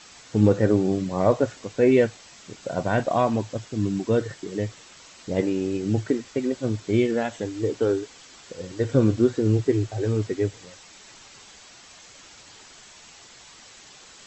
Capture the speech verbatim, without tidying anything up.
هما كانوا معركة ثقافية في أبعاد أعمق أصلا من مجرد اغتيالات. يعني ممكن نحتاج نفهم التاريخ ده عشان نقدر آه، نفهم الدروس اللي ممكن نتعلمها من تجاربهم يعني.